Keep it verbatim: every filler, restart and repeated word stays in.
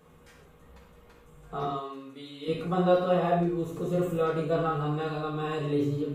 भी एक बंदा तो है भी उसको सिर्फ फ्लर्टिंग करना था, मैं कहता मैं रिलेशनशिप